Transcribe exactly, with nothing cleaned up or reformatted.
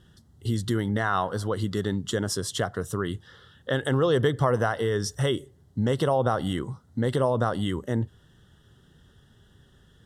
he's doing now is what he did in Genesis chapter three. And, and really a big part of that is, hey, make it all about you. Make it all about you. And